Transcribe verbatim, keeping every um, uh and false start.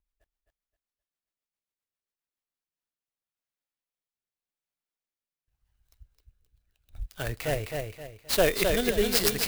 Okay, okay. So if none of these is the